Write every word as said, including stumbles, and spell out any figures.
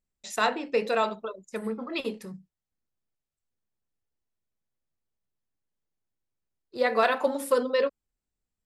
sabe? Peitoral do Plant, é muito bonito. E agora, como fã número